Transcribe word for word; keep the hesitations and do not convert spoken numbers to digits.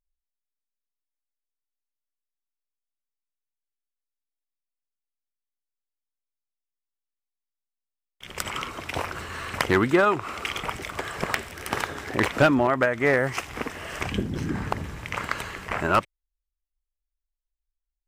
Here we go. There's Penmar back there. And up